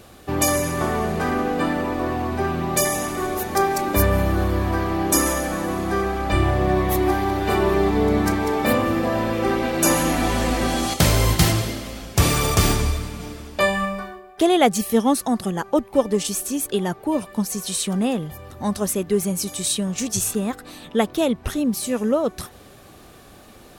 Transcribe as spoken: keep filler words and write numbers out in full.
Quelle est la différence entre la Haute Cour de justice et la Cour constitutionnelle? Entre ces deux institutions judiciaires, laquelle prime sur l'autre?